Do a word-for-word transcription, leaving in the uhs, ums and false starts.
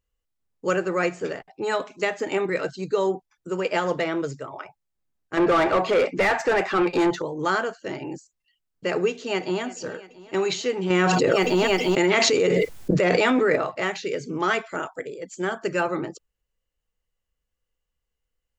What are the rights of that? You know, that's an embryo. If you go the way Alabama's going, I'm going, okay, that's going to come into a lot of things that we can't answer, and we shouldn't have to. And, and, and actually, it, that embryo actually is my property. It's not the government's.